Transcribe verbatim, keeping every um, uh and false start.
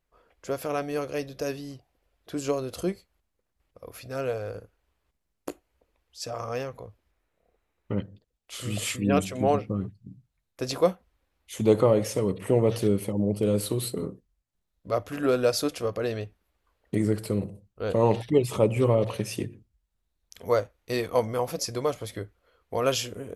tu vas faire la meilleure grille de ta vie, tout ce genre de trucs, bah, au final, euh, ça sert à rien, quoi. Ouais. Je suis, Tu, je tu suis, viens, je tu suis manges. d'accord avec, T'as dit quoi? je suis d'accord avec ça, ouais. Plus on va te faire monter la sauce, euh, Bah, plus le- la sauce, tu vas pas l'aimer. exactement. Ouais. Enfin, plus elle sera dure à apprécier. Ouais. Et, oh, mais en fait, c'est dommage parce que, bon, là, je,